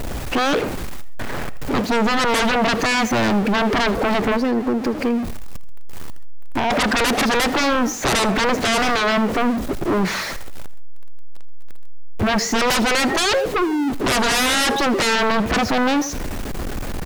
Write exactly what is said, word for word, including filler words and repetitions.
que el quince de mayo en Boca se envían para el cuatro, ¿en cuánto qué? Ah, porque una persona con sarampión estaba en el evento. Uff. Pues sí, imagínate, habrá ochenta mil personas